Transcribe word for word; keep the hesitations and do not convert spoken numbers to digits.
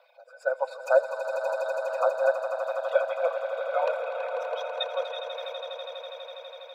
Das ist einfach so Zeit von Krankheit. Ja, die